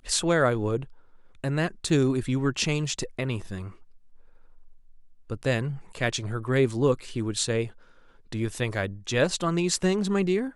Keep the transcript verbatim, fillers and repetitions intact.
I swear I would. And that, too, if you were changed to anything. But then, catching her grave look, he would say, "Do you think I'd jest on these things, my dear?"